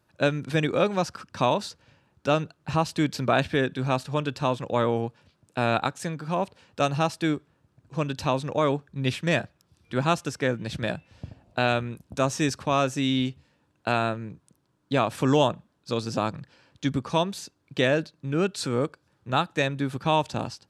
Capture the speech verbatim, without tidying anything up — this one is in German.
ähm, wenn du irgendwas kaufst, dann hast du zum Beispiel, du hast hunderttausend Euro äh, Aktien gekauft, dann hast du hunderttausend Euro nicht mehr. Du hast das Geld nicht mehr. Ähm, das ist quasi ähm, ja, verloren, sozusagen. Du bekommst Geld nur zurück, nachdem du verkauft hast.